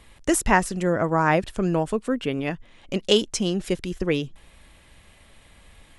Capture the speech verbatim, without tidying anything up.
This passenger arrived from Norfolk, Virginia in eighteen fifty-three.